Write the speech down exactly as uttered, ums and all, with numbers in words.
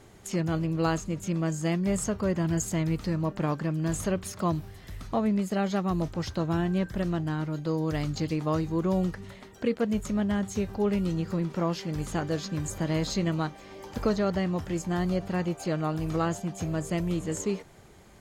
nacionalnim vlasnicima zemlje sa koje danas emitujemo program na srpskom. Ovim izražavamo poštovanje prema narodu Rendžeri Vojvurung, pripadnicima nacije Kulin i njihovim prošlim i sadašnjim starešinama. Također odajemo priznanje tradicionalnim vlasnicima zemlje iza svih